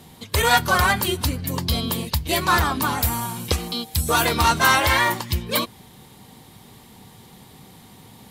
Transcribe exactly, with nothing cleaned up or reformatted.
Irwe korani tikutene ye mara mara. Tware madare